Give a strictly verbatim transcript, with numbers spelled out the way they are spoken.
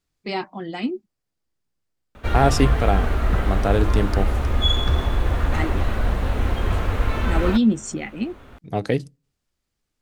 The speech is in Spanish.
vea online. Ah, sí, para matar el tiempo. Vale, la voy a iniciar, ¿eh? Ok.